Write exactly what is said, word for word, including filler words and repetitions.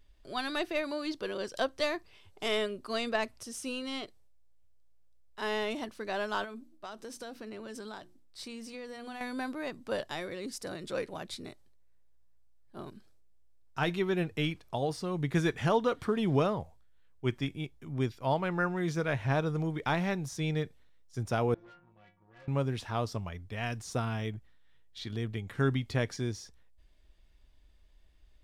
one of my favorite movies, but it was up there. And going back to seeing it, I had forgot a lot about this stuff, and it was a lot cheesier than when I remember it, but I really still enjoyed watching it. Um, I give it an eight also because it held up pretty well with the with all my memories that I had of the movie. I hadn't seen it since I was at my grandmother's house on my dad's side. She lived in Kirby, Texas.